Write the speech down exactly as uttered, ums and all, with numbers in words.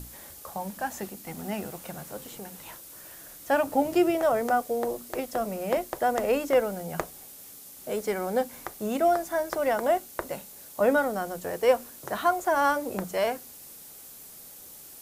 건가스기 때문에 이렇게만 써주시면 돼요. 자, 그럼 공기비는 얼마고? 일 점 일. 그 다음에 에이 제로는요? 에이 제로는 이론 산소량을 네, 얼마로 나눠줘야 돼요? 자, 항상 이제